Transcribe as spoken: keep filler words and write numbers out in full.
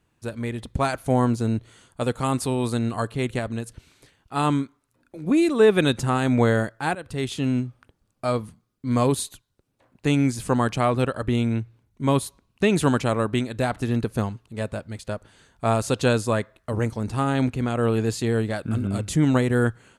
that made it to platforms and other consoles and arcade cabinets. Um, we live in a time where adaptation of most things from our childhood are being most things from our childhood are being adapted into film. I got that mixed up. Uh, such as like A Wrinkle in Time came out earlier this year. You got mm-hmm. a, a Tomb Raider